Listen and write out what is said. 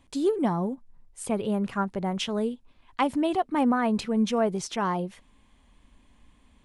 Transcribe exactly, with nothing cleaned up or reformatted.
"Do you know," said Anne confidentially, "I've made up my mind to enjoy this drive."